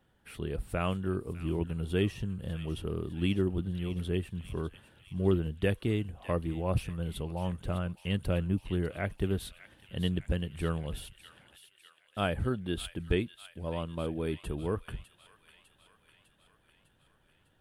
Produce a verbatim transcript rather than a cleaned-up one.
actually a founder of the organization and was a leader within the organization for more than a decade. Harvey Wasserman is a longtime anti-nuclear activist and independent journalist. I heard this debate while on my way to work.